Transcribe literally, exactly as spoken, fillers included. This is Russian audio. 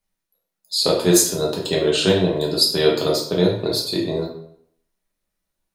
Соответственно, таким решениям недостает транспарентности и